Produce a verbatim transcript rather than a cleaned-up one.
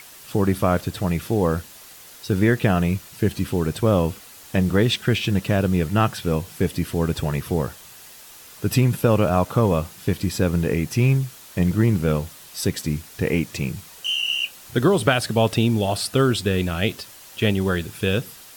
forty-five to twenty-four, Sevier County, fifty-four to twelve, and Grace Christian Academy of Knoxville, fifty-four to twenty-four. The team fell to Alcoa, fifty-seven to eighteen, and Greenville, sixty to eighteen. The girls basketball team lost Thursday night, January the fifth,